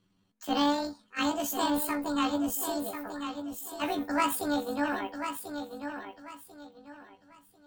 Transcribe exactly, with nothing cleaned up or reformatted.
Today, I understand something I didn't see before. Every blessing ignored. Every blessing ignored. Blessing ignored.